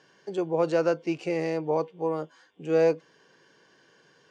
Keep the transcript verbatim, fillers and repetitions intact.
जो बहुत ज़्यादा तीखे हैं, बहुत प जो है